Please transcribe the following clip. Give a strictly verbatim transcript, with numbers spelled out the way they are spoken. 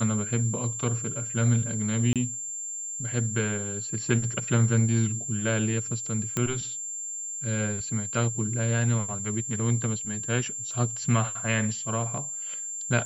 أنا بحب أكتر في الأفلام الأجنبي. بحب آه، سلسلة أفلام فان ديزل كلها اللي هي فاست أند فيوريوس. سمعتها كلها يعني وعجبتني. لو أنت ما سمعتهاش أنصحك تسمعها يعني الصراحة. لا